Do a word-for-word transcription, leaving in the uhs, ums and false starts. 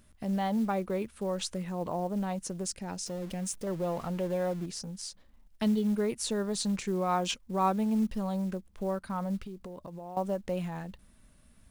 And then by great force they held all the knights of this castle against their will under their obeisance, and in great service and truage, robbing and pilling the poor common people of all that they had.